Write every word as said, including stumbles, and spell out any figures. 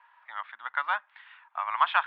עם הפידבק הזה, אבל מה שהכי